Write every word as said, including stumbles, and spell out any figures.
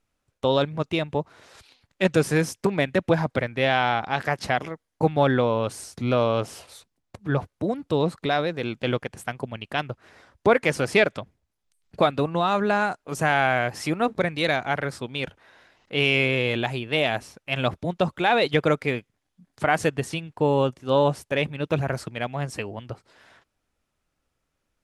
todo al mismo tiempo. Entonces tu mente pues aprende a, a cachar como los, los, los puntos clave del- de, lo que te están comunicando. Porque eso es cierto. Cuando uno habla, o sea, si uno aprendiera a resumir eh, las ideas en los puntos clave, yo creo que frases de cinco dos tres minutos las resumiramos en segundos.